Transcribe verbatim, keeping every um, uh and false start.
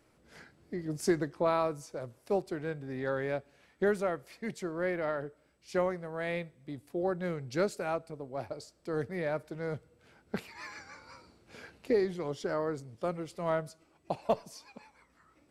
You can see the clouds have filtered into the area. Here's our future radar showing the rain before noon, just out to the west during the afternoon. Occasional showers and thunderstorms also